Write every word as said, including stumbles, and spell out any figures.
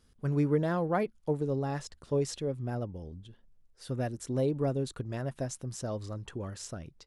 When we were now right over the last cloister of Malebolge, so that its lay brothers could manifest themselves unto our sight,